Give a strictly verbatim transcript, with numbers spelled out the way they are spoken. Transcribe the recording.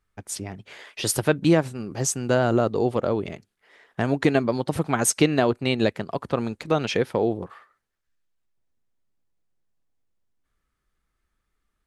عكس يعني مش هستفاد بيها، ف- بحس ان ده لا، ده اوفر قوي يعني. انا ممكن ابقى متفق مع سكن او اتنين، لكن اكتر من كده انا شايفها اوفر.